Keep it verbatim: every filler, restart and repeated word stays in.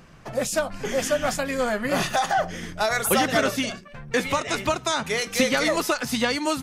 Eso, eso no ha salido de mí. A ver, Oye, sácalo. pero si... Esparta, Esparta. ¿Qué, qué, si, ya qué? Vimos a, si ya vimos